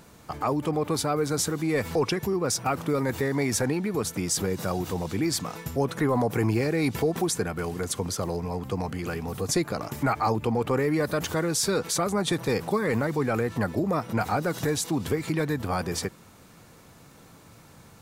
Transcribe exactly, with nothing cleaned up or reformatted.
Automoto Saveza Srbije očekuju vas aktuelne teme i zanimljivosti iz sveta automobilizma. Otkrivamo premijere i popuste na Beogradskom salonu automobila i motocikala. Na automotorevija tačka r s saznaćete koja je najbolja letnja guma na A D A C testu dve hiljade dvadeset.